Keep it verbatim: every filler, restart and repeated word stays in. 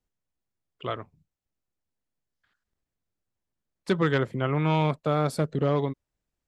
claro. Sí, porque al final uno está saturado con